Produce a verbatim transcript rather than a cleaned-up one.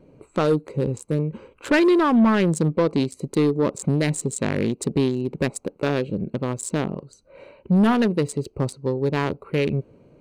focused and training our minds and bodies to do what's necessary to be the best version of ourselves. None of this is possible without creating